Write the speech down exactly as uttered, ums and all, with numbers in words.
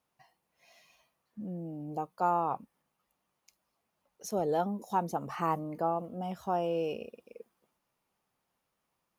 อืม แล้วก็ ส่วนเรื่องความสัมพันธ์ก็ไม่ค่อย